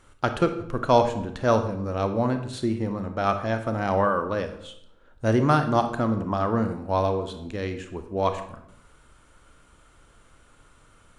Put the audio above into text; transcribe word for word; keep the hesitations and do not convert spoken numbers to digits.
I took the precaution to tell him that I wanted to see him in about half an hour or less, that he might not come into my room while I was engaged with Washburn.